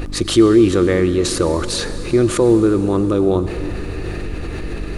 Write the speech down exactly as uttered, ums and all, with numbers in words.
securities of various sorts. He unfolded them one by one.